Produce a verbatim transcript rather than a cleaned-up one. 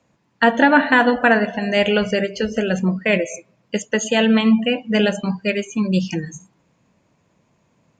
Ha trabajado para defender los derechos de las mujeres, especialmente de las mujeres indígenas.